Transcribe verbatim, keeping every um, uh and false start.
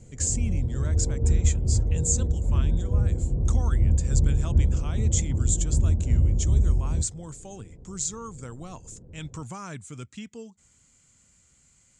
exceeding your expectations, and simplifying your life. Corient has been helping high achievers just like you enjoy their lives more fully, preserve their wealth, and provide for the people